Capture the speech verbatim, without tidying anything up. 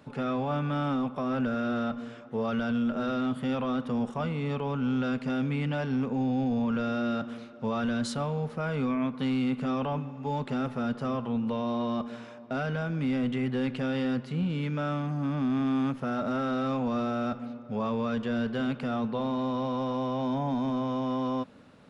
وما قلى وللآخرة خير لك من الأولى ولسوف يعطيك ربك فترضى ألم يجدك يتيما فآوى ووجدك ضالا